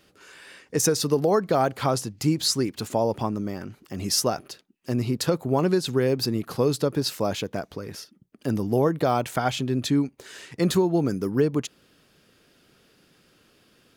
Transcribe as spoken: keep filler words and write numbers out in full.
It says, so the Lord God caused a deep sleep to fall upon the man, and he slept. And he took one of his ribs, and he closed up his flesh at that place. And the Lord God fashioned into, into a woman the rib which